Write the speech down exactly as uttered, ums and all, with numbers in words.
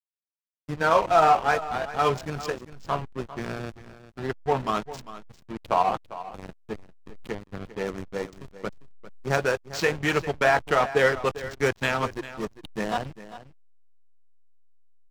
You know, uh, I, I I was going to say it's probably been three or four months we talked and came on a daily basis. But you have that same beautiful backdrop there. It looks as good now as it did then.